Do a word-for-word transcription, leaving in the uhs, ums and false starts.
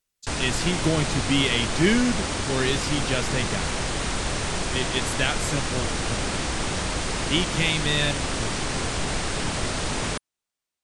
Is he going to be a dude, or is he just a guy? It, it's that simple. He came in